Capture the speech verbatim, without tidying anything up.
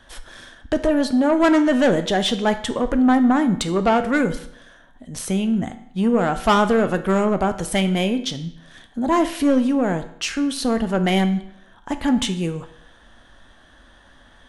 But there is no one in the village I should like to open my mind to about Ruth, and seeing that you are a father of a girl about the same age, and, and that I feel you are a true sort of a man, I come to you."